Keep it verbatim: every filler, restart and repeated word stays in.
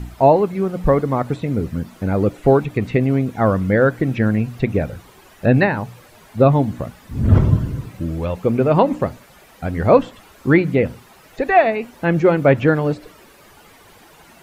all of you in the pro-democracy movement, and I look forward to continuing our American journey together. And now, the home front. Welcome to the home front. I'm your host, Reed Galen. Today, I'm joined by journalist